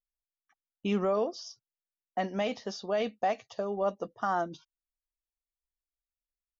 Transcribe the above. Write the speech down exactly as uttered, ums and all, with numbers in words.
He rose and made his way back toward the palms.